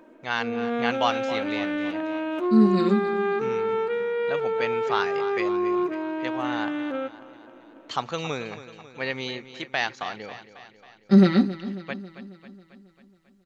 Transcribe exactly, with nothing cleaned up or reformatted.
งานงานบอลสี่โรงเรียนเนี่ยอืมอืมแล้วผมเป็นฝ่ายเป็นเรียกว่าทำเครื่องมือมันจะมีที่แปลอักษรอยู่อืม